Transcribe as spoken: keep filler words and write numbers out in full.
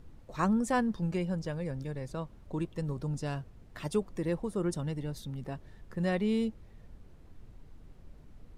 광산 붕괴 현장을 연결해서 고립된 노동자 가족들의 호소를 전해드렸습니다. 그날이